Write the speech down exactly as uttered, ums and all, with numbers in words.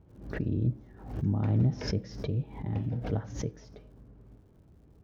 three minus sixty and plus sixty.